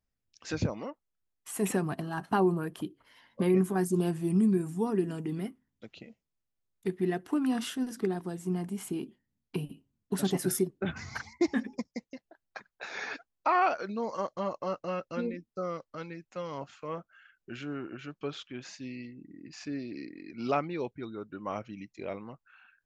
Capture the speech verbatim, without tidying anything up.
Sincèrement? Sincèrement, elle n'a pas remarqué. Mais Ok, une voisine est venue me voir le lendemain. ok. Et puis la première chose que la voisine a dit, c'est, «Eh, où Elles sont tes sont tes- sourcils?» Ah non, en, en- en- en- en Mm. étant, en étant enfant, je, je pense que c'est, c'est la meilleure période de ma vie, littéralement.